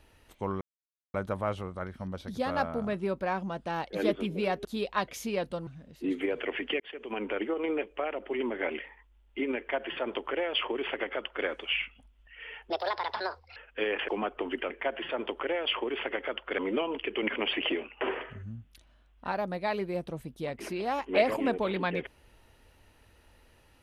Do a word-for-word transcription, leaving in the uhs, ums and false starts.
Δηλαδή τα βάζω, τα ρίχνω μέσα και Για τα... να πούμε δύο πράγματα ε, για τη διατροφική αξία των... Η διατροφική αξία των μανιταριών είναι πάρα πολύ μεγάλη. Είναι κάτι σαν το κρέας χωρίς τα κακά του κρέατος. Με πολλά παραπάνω. Ε, σε κομμάτι των β, κάτι σαν το κρέας χωρίς τα κακά του κρεμινών και των ιχνοστοιχείων. Mm-hmm. Άρα μεγάλη διατροφική αξία. Μεγάλη Έχουμε διατροφική πολύ μανιτάρια.